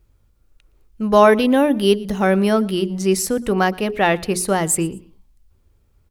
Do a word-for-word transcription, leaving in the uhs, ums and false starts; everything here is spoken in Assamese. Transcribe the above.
বৰদিনৰ গীত ধৰ্মীয় গীত যীচু তোমাকে প্ৰাৰ্থিছো আজি